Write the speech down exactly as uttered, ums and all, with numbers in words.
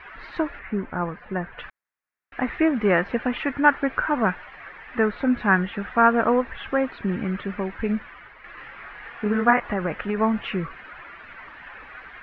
So few hours left. I feel, dear, as if I should not recover, though sometimes your father overpersuades me into hoping. You will write directly, won't you?